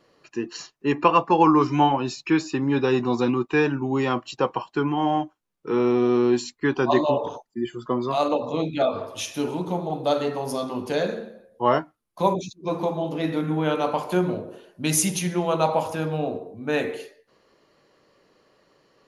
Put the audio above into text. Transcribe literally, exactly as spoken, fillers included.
Écoutez, et par rapport au logement, est-ce que c'est mieux d'aller dans un hôtel, louer un petit appartement? Euh, est-ce que tu as des conseils, Alors, des choses comme ça? alors regarde, je te recommande d'aller dans un hôtel, Ouais, comme je te recommanderais de louer un appartement. Mais si tu loues un appartement, mec,